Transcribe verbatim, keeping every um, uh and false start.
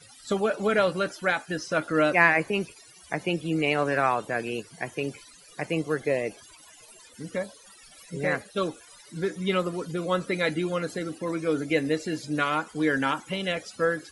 So what what else? Let's wrap this sucker up. Yeah, I think I think you nailed it all, Dougie. I think I think we're good. Okay. okay. Yeah. So the, you know the the one thing I do want to say before we go is, again, this is not we are not pain experts.